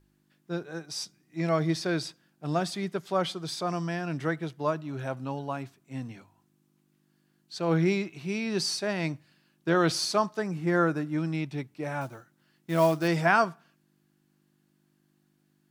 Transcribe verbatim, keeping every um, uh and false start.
The, you know, he says, unless you eat the flesh of the Son of Man and drink his blood, you have no life in you. So he, he is saying there is something here that you need to gather. You know, they have